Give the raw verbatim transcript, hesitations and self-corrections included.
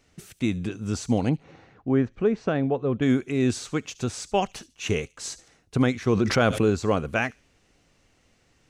lifted this morning, with police saying what they'll do is switch to spot checks to make sure that travellers are either vaccinated